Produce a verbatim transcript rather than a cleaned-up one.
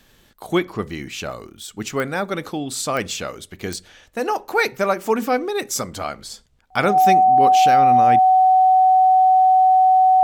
quick review shows, which we're now going to call sideshows because they're not quick. They're like forty-five minutes sometimes. I don't think what Sharon and I